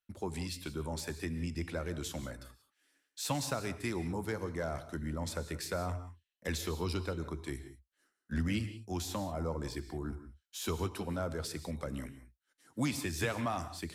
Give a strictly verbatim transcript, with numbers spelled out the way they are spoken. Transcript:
improviste devant cet ennemi déclaré de son maître. Sans s'arrêter au mauvais regard que lui lança Texar, elle se rejeta de côté. Lui, haussant alors les épaules, se retourna vers ses compagnons. « Oui, c'est Zerma !» s'écria